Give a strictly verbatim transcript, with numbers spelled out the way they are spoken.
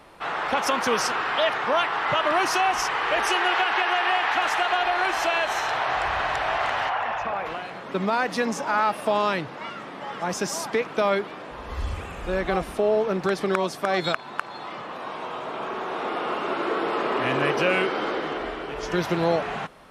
Cuts onto his left, right, Barbarouses, it's in the back of the net, Costa Barbarouses! The margins are fine. I suspect, though, they're going to fall in Brisbane Roar's favour. And they do. It's Brisbane Roar.